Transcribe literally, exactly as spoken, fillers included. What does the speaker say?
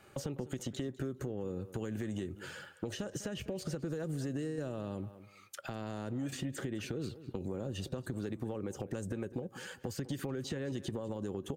personne pour critiquer, peu pour pour élever le game. Donc ça, ça je pense que ça peut vous aider à à mieux filtrer les choses. Donc voilà, j'espère que vous allez pouvoir le mettre en place dès maintenant. Pour ceux qui font le challenge et qui vont avoir des retours,